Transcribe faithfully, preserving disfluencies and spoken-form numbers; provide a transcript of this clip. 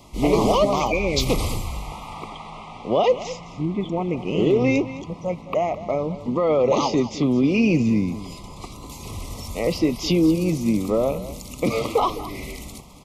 You what? What? You just won the game. Really? Just like that, bro. Bro, that wow. shit too easy. That shit too easy, bro.